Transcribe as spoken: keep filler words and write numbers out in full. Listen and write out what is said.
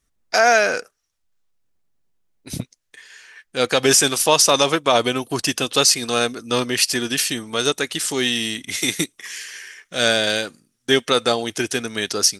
É, eu acabei sendo forçado a ver Barbie. Eu não curti tanto assim, não é, não é meu estilo de filme, mas até que foi. é, deu pra dar um entretenimento assim.